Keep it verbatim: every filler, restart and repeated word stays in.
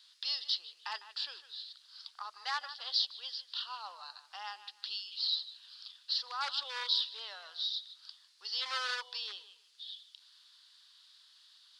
beauty and truth are manifest with power and peace throughout all spheres, within all beings.